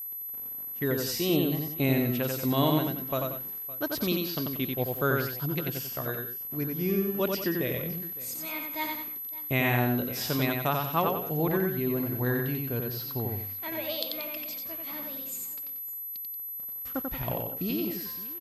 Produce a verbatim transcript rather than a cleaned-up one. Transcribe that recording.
hear a scene in just a moment, but let's meet some people first. I'm going to start with you. What's your name? Samantha. And Samantha, how old are you and where do you go to school? I'm eight and I go to Propel East. Propel East?